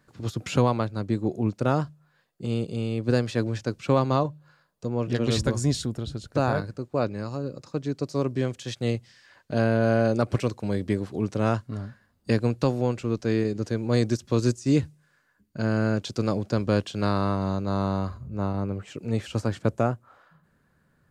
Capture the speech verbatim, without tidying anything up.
po prostu przełamać na biegu ultra i, i wydaje mi się, jakbym się tak przełamał, to możliwe, jakby się było... tak zniszczył troszeczkę, tak? Tak, dokładnie. Odchodzi to, co robiłem wcześniej e, na początku moich biegów ultra. No. Jakbym to włączył do tej, do tej mojej dyspozycji, e, czy to na U T M B, czy na, na, na, na mistrzostwach świata,